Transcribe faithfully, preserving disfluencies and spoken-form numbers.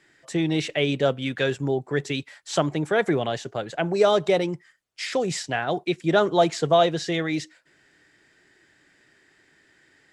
Cartoonish, A E W goes more gritty, something for everyone, I suppose. And we are getting choice now. If you don't like Survivor Series,